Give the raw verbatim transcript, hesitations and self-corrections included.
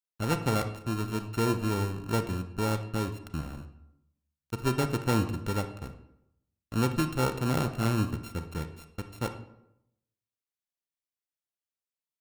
I recollect he was a jovial, ready, broad-faced man, but was disappointed directly, and that he talked on all kinds of subjects except